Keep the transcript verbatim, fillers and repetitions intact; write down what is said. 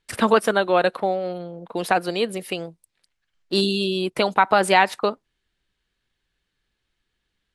que estão acontecendo agora com, com os Estados Unidos, enfim. E tem um Papa asiático.